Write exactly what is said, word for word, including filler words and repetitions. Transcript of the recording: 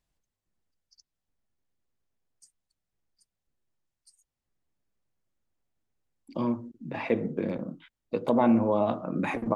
اه بحب. طبعا هو بحب